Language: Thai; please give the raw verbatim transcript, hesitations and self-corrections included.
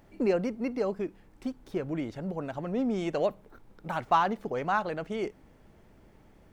เดียวนิดนิดเดียวคือที่เขี่ยบุหรี่ชั้นบนนะครับมันไม่มีแต่ว่าดาดฟ้านี่สวยมากเลยนะพี่